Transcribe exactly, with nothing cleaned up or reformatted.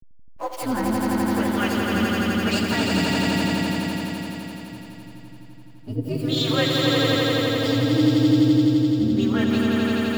We work. We work.